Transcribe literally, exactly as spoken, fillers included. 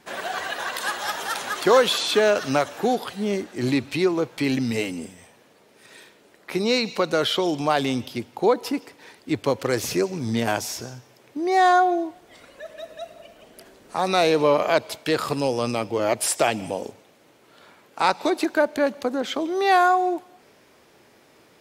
Теща на кухне лепила пельмени. К ней подошел маленький котик и попросил мяса. Мяу! Она его отпихнула ногой, отстань, мол. А котик опять подошел, мяу.